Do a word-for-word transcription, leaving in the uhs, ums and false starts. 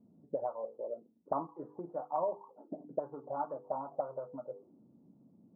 sehr herausfordernd. Trump ist sicher auch Resultat der Tatsache, dass man das